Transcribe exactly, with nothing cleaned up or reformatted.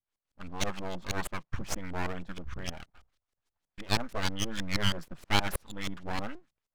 and the level is also pushing more into the preamp. The amp that I'm using here is the Fast Lead one,